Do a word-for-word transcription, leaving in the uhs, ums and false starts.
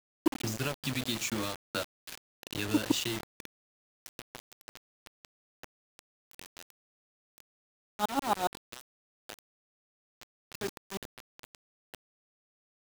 ızdırap gibi geçiyor hatta. Ya da şey... Aa.